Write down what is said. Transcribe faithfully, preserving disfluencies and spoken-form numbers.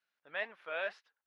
The men first.